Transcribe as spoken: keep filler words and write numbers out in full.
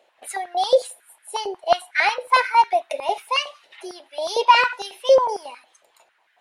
Zunächst sind es einfache Begriffe, die Weber definiert.